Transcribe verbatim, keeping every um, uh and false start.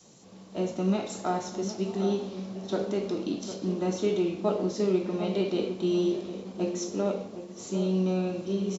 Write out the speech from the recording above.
As the maps are specifically structured to each industry, the report also recommended that they explore synergies